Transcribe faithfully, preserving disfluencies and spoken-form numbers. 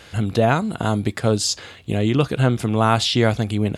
him down um, because, you know, you look at him from last year, I think he went